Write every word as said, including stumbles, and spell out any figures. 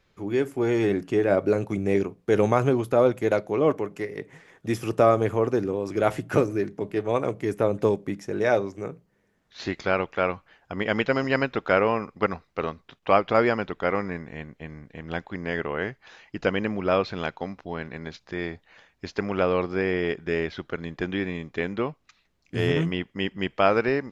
jugué fue el que era blanco y negro, pero más me gustaba el que era color porque disfrutaba mejor de los gráficos del Pokémon, aunque estaban todo pixeleados, ¿no? Sí, claro, claro. A mí, a mí también ya me tocaron, bueno, perdón, to- to- todavía me tocaron en, en, en, en blanco y negro, ¿eh? Y también emulados en la compu, en, en este, este emulador de, de Super Nintendo y de Nintendo. Eh, Ujú. mi, mi, mi padre